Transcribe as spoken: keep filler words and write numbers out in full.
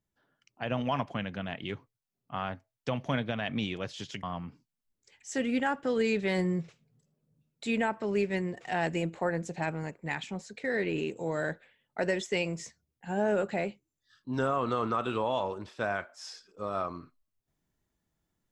I don't want to point a gun at you. Uh, don't point a gun at me. Let's just, um, so do you not believe in, do you not believe in uh, the importance of having like national security, or are those things? Oh, okay. No, no, not at all. In fact, um,